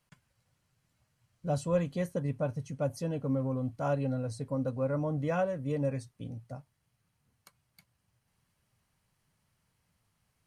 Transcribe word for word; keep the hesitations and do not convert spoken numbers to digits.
La sua richiesta di partecipazione come volontario nella seconda guerra mondiale viene respinta.